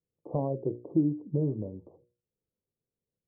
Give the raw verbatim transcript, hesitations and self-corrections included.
type of tooth movement.